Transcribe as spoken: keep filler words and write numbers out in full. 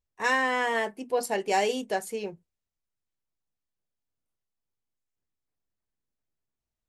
Ah, tipo salteadito, así.